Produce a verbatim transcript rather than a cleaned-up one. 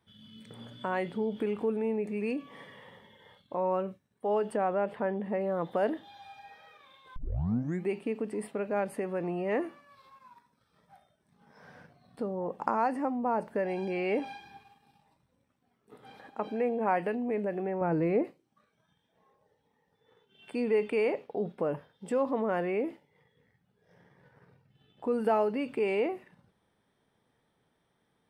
आज धूप बिल्कुल नहीं निकली और बहुत ज़्यादा ठंड है यहाँ पर। देखिए कुछ इस प्रकार से बनी है। तो आज हम बात करेंगे अपने गार्डन में लगने वाले कीड़े के ऊपर, जो हमारे गुलदाउदी के